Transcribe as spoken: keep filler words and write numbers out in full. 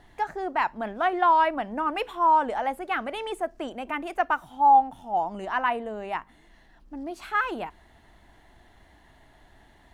ก็คือแบบเหมือนลอยๆเหมือนนอนไม่พอหรืออะไรสักอย่างไม่ได้มีสติในการที่จะประคองของหรืออะไรเลยอ่ะมันไม่ใช่อ่ะ